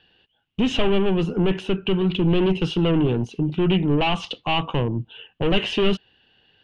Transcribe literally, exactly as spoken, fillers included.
This, however, was unacceptable to many Thessalonians, including last archon, Alexios